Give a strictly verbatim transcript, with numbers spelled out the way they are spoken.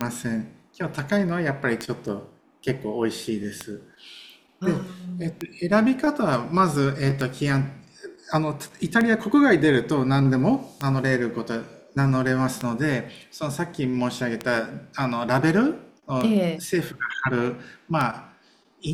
ません。今日高いのはやっぱりちょっと結構美味しいです。で、えっと、選び方はまず、えっと、キアン、あの、イタリア国外出ると何でも名乗れること、名乗れますので、そのさっき申し上げた、あの、ラベルをええ、政府が貼る、まあ、イ